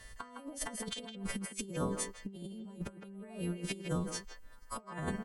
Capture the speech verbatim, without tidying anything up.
I was as a gem concealed, me my burning ray revealed. Quran.